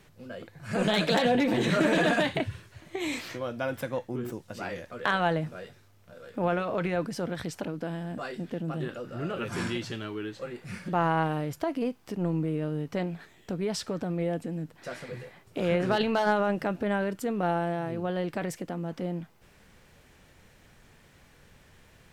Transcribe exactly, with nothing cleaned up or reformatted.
Unai. Unai, claro, hori baina. Dantzako untzu, así que... Ah, vale. Bai, bai, bai. Igual hori daukezu registrauta. Bai, panerauta. Nuna lezen dizen hau berez? Ba, ez dakit nun bi daudeten. Toki askotan bidatzen dut. Txasopete. Ez balin badaban kanpen agertzen, ba, igual elkarrezketan baten.